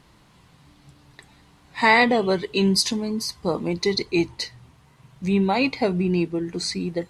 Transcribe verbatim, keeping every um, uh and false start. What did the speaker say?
Had our instruments permitted it, we might have been able to see the